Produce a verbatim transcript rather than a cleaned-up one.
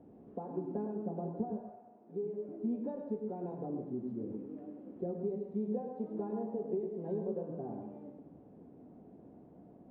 पाकिस्तान समर्थक ये स्टिकर चिपकाना बंद कीजिए, क्योंकि स्टिकर चिपकाने से देश नहीं बदलता है।